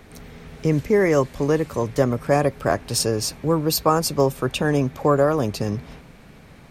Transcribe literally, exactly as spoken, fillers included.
Imperial political democratic practices were responsible for turning Portarlington